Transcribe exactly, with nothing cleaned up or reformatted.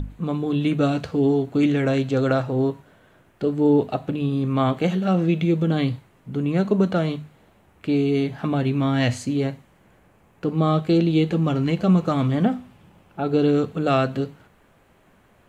मामूली बात हो, कोई लड़ाई झगड़ा हो तो वो अपनी माँ के खिलाफ वीडियो बनाएं, दुनिया को बताएं कि हमारी माँ ऐसी है। तो माँ के लिए तो मरने का मकाम है ना। अगर औलाद